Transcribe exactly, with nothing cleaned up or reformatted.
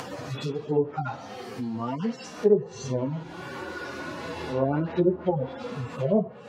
A gente vai colocar mais pressão lá naquele ponto. Então,